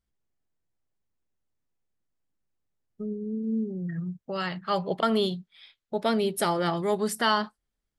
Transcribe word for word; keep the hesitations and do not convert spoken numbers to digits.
嗯，难怪。好，我帮你，我帮你找了 Robusta